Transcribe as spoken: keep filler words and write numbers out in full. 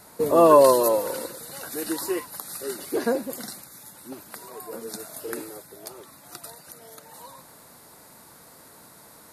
Oh. Maybe six.